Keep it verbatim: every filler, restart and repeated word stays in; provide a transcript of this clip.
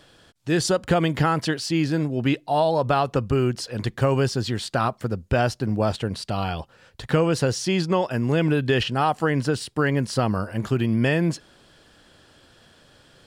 This upcoming concert season will be all about the boots, and Tecovas is your stop for the best in Western style. Tecovas has seasonal and limited edition offerings this spring and summer, including men's